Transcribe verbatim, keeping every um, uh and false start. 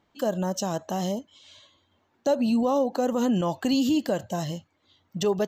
करना चाहता है तब युवा होकर वह नौकरी ही करता है। जो